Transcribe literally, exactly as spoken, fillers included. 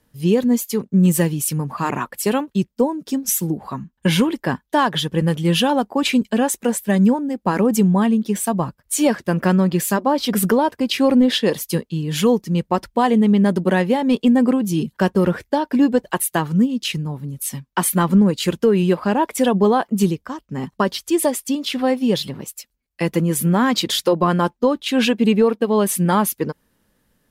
верностью, независимым характером и тонким слухом. Жулька также принадлежала к очень распространенной породе маленьких собак. Тех тонконогих собачек с гладкой черной шерстью и желтыми подпалинами над бровями и на груди, которых так любят отставные чиновницы. Основной чертой ее характера была деликатная, почти застенчивая вежливость. Это не значит, чтобы она тотчас же перевертывалась на спину,